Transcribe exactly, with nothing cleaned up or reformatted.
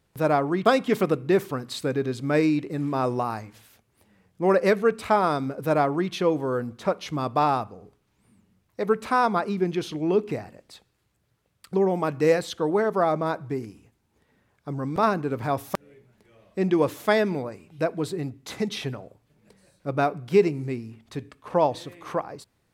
that I read. Thank you for the difference that it has made in my life. Lord, every time that I reach over and touch my Bible, every time I even just look at it, Lord, on my desk or wherever I might be, I'm reminded of how th- into a family that was intentional about getting me to the cross of Christ.